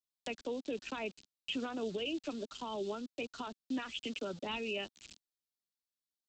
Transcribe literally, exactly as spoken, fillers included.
also tried to run away from the car once their car smashed into a barrier.